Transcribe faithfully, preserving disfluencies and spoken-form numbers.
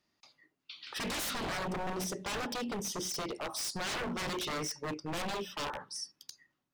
Traditionally the municipality consisted of small villages with many farms.